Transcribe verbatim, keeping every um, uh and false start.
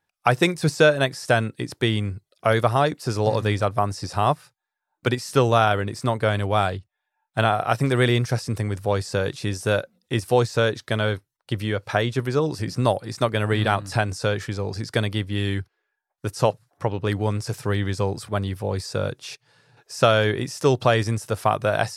I think to a certain extent it's been overhyped, as a lot mm. of these advances have, but it's still there and it's not going away. And I, I think the really interesting thing with voice search is that, is voice search going to give you a page of results? It's not. It's not going to read mm. out ten search results. It's going to give you the top probably one to three results when you voice search. So it still plays into the fact that